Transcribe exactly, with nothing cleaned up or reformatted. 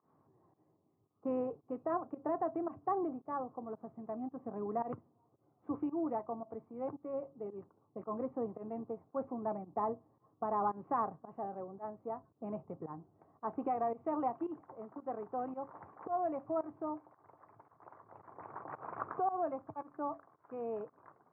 que, que, tra que trata temas tan delicados como los asentamientos irregulares. Su figura como presidente del, del Congreso de Intendentes fue fundamental para avanzar, vaya la redundancia, en este plan. Así que agradecerle aquí, en su territorio, todo el esfuerzo, todo el esfuerzo que